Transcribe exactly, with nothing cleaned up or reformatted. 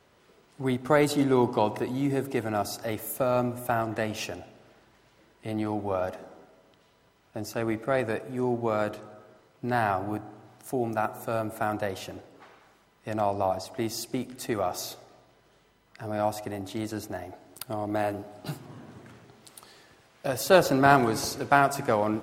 We praise you, Lord God, that you have given us a firm foundation in your word. And so we pray that your word now would form that firm foundation in our lives. Please speak to us. And we ask it in Jesus' name. Amen. A certain man was about to go on